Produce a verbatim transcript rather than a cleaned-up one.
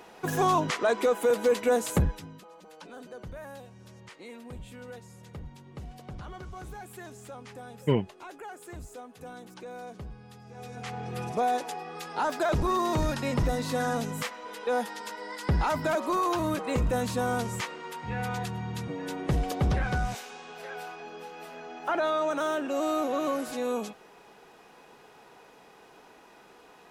Like your favorite dress, not the bed in which you rest. I'm a bit possessive sometimes, mm. aggressive sometimes, girl. Yeah. But I've got good intentions. Yeah, I've got good intentions. Yeah. Yeah. I don't wanna lose you.